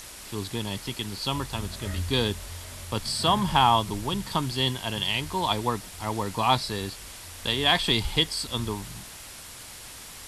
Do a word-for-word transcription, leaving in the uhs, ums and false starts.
feels good, and I think in the summertime it's going to be good. But somehow the wind comes in at an angle, I wear, I wear glasses, that it actually hits on the